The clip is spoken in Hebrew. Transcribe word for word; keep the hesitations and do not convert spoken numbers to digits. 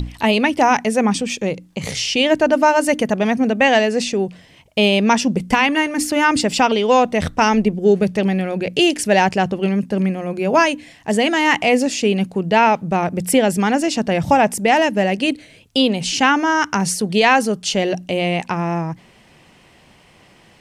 האם הייתה איזה משהו שהכשיר את הדבר הזה? כי אתה באמת מדבר על איזשהו משהו בטיימליין מסוים, שאפשר לראות איך פעם דיברו בטרמינולוגיה X, ולאט לאט עוברים בטרמינולוגיה Y, אז האם היה איזושהי נקודה בציר הזמן הזה, שאתה יכול להצביע עליה ולהגיד, הנה, שמה הסוגיה הזאת של